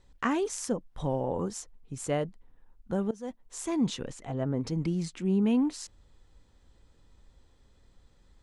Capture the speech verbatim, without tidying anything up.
"I suppose," he said, "there was a sensuous element in these dreamings."